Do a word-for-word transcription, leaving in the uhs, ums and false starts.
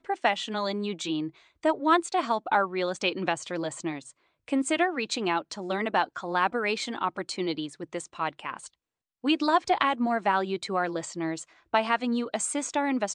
professional in Eugene that wants to help our real estate investor listeners. Consider reaching out to learn about collaboration opportunities with this podcast. We'd love to add more value to our listeners by having you assist our investors